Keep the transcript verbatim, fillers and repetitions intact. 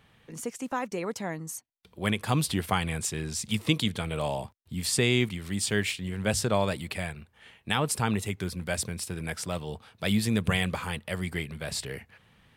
sixty-five day returns. When it comes to your finances, you think you've done it all. You've saved, you've researched, and you've invested all that you can. Now it's time to take those investments to the next level by using the brand behind every great investor.